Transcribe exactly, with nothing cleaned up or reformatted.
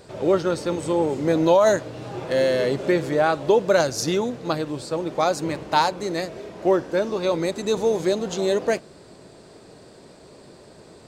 Hoje nós temos o menor é, I P V A do Brasil, uma redução de quase metade, né? Cortando realmente e devolvendo dinheiro para